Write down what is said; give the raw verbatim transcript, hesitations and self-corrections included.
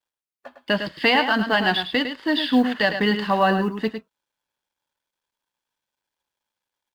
Das Pferd an seiner Spitze schuf der Bildhauer Ludwig